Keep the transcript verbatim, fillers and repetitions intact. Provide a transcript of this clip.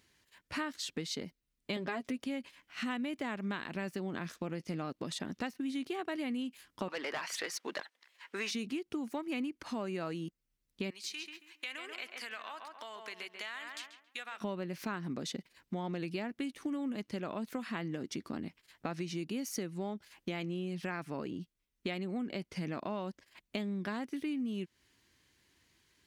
پخش بشه، انقدری که همه در معرض اون اخبار اطلاعات باشن. پس ویژگی اول یعنی قابل دسترس بودن. ویژگی دوم یعنی پایایی. یعنی چی؟ یعنی اون اطلاعات قابل درک یا قابل فهم باشه. معامله‌گر بتونه اون اطلاعات رو حلاجی کنه. و ویژگی سوم یعنی روایی. یعنی اون اطلاعات انقدری نیر